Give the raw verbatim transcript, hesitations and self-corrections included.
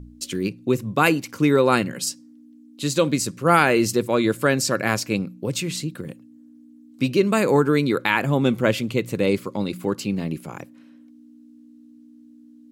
with bite clear aligners. Just don't be surprised if all your friends start asking, what's your secret? Begin by ordering your at-home impression kit today for only fourteen ninety-five dollars.